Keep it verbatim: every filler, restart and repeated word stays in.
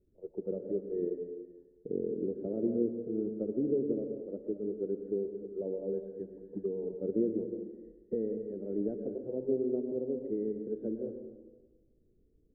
recuperación de eh, los salarios eh, perdidos, de la recuperación de los derechos laborales que hemos ido perdiendo. Eh, en realidad estamos hablando de un acuerdo que en tres años